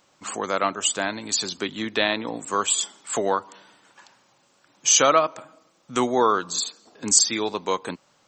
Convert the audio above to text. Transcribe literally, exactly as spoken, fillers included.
before that understanding. He says, but you, Daniel, verse four, shut up the words and seal the book. And